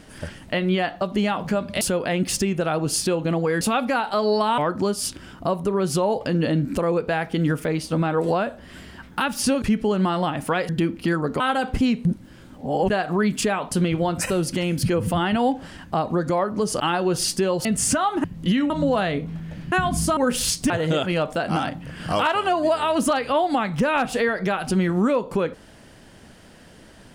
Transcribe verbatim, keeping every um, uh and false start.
and yet of the outcome, so angsty that I was still going to wear. So I've got a lot, regardless of the result, and, and throw it back in your face no matter what. I've still people in my life, right? Duke gear, regardless. A lot of people that reach out to me once those games go final. Uh, regardless, I was still in some you way. Now some were still to hit me up that night. Okay. I don't know what I was like. Oh my gosh, Eric got to me real quick.